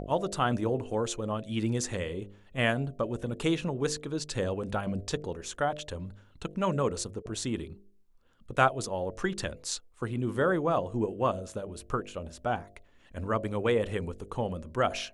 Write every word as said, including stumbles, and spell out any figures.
All the time the old horse went on eating his hay, and, but with an occasional whisk of his tail when Diamond tickled or scratched him, took no notice of the proceeding. But that was all a pretense, for he knew very well who it was that was perched on his back, and rubbing away at him with the comb and the brush,